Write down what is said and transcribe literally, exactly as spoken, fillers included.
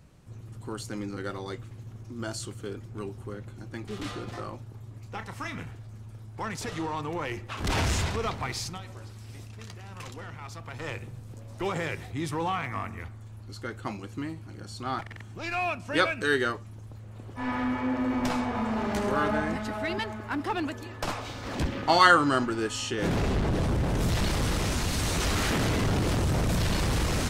Of course, that means I gotta, like, mess with it real quick. I think we'll be good, though. Doctor Freeman! Barney said you were on the way. Split up by snipers. He's pinned down in a warehouse up ahead. Go ahead. He's relying on you. This guy come with me? I guess not. Lead on, Freeman! Yep, there you go. Where are they? Doctor Freeman, I'm coming with you. Oh, I remember this shit.